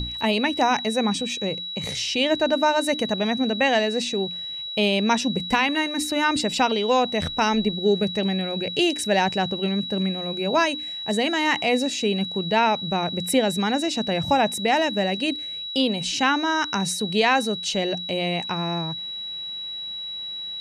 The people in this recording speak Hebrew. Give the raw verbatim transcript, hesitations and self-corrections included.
האם הייתה איזה משהו שהכשיר את הדבר הזה? כי אתה באמת מדבר על איזשהו אה, משהו בטיימליין מסוים, שאפשר לראות איך פעם דיברו בטרמינולוגיה X, ולאט לאט עוברים בטרמינולוגיה Y, אז האם היה איזושהי נקודה בציר הזמן הזה, שאתה יכול להצביע עליה ולהגיד, הנה, שמה הסוגיה הזאת של אה, ה...